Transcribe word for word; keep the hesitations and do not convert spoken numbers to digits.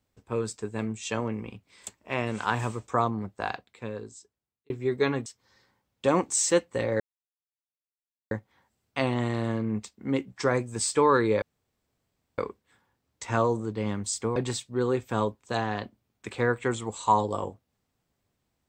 opposed to them showing me. And I have a problem with that, because if you're gonna, don't sit there and drag the story out. Tell the damn story. I just really felt that the characters were hollow.